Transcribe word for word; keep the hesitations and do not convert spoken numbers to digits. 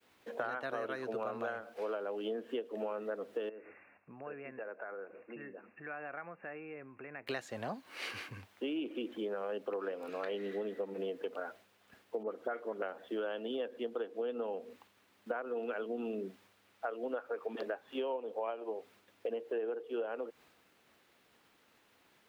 La tarde de Radio Tupambar. Hola, la audiencia, ¿cómo andan ustedes? Muy bien. La tarde. Lo agarramos ahí en plena clase, ¿no? Sí, sí, sí, no hay problema, no hay ningún inconveniente para conversar con la ciudadanía. Siempre es bueno darle un, algún algunas recomendaciones o algo en este deber ciudadano.